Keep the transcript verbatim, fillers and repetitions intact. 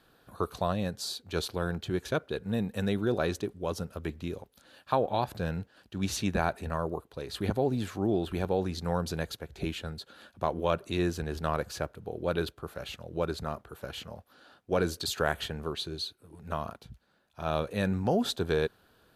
her clients just learned to accept it, and and they realized it wasn't a big deal. How often do we see that in our workplace? We have all these rules, we have all these norms and expectations about what is and is not acceptable, what is professional, what is not professional, what is distraction versus not. Uh, and most of it